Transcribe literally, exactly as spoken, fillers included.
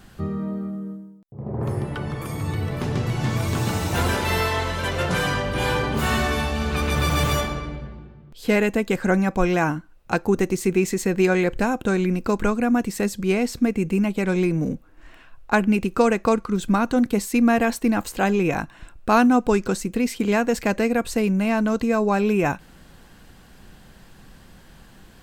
Χαίρετε και χρόνια πολλά. Ακούτε τις ειδήσεις σε δύο λεπτά από το ελληνικό πρόγραμμα της Ες Μπι Ες με την Τίνα Γερολίμου. Αρνητικό ρεκόρ κρουσμάτων και σήμερα στην Αυστραλία. Πάνω από είκοσι τρεις χιλιάδες κατέγραψε η Νέα Νότια Ουαλία.